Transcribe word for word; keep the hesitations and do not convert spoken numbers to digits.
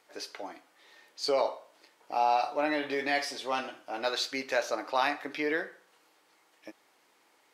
at this point. So uh, what I'm going to do next is run another speed test on a client computer.